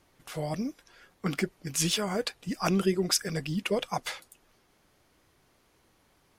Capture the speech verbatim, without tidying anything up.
worden und gibt mit Sicherheit die Anregungsenergie dort ab.